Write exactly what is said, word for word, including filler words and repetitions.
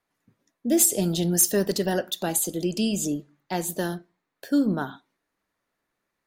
This engine was further developed by Siddeley-Deasy as the "Puma".